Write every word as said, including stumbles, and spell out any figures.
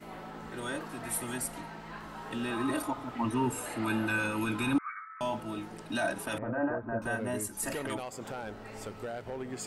روايات دوستويفسكي، ال- الاخوه كارامازوف وال- والجريمه والرعب وال... لا ف- فده لا ده, ده, ده It's gonna be an سحر awesome time. So grab hold of your